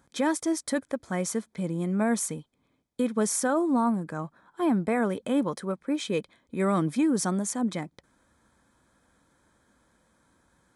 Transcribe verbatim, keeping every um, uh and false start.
Justice took the place of pity and mercy. It was so long ago, I am barely able to appreciate your own views on the subject.